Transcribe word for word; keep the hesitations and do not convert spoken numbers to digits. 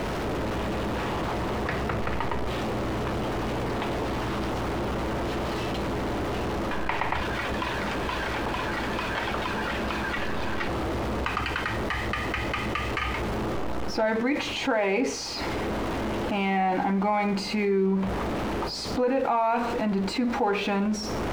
So I've reached trace, and I'm going to split it off into two portions.